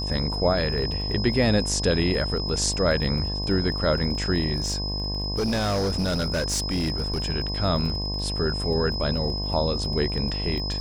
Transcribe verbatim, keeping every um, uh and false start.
thing quieted, it began its steady, effortless striding through the crowding trees, but now with none of that speed with which it had come, spurred forward by Norhala's awakened hate.